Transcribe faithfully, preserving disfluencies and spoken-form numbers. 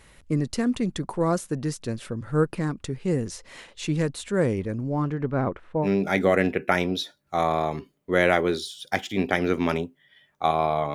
In attempting to cross the distance from her camp to his, she had strayed and wandered about far. Mm, I got into times um, where I was actually in times of money. Uh,